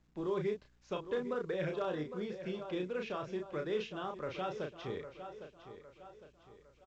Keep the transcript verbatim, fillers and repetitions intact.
પુરોહિત September બે હજાર એકવીસ થી કેન્દ્ર શાસિત પ્રદેશના પ્રશાસક છે.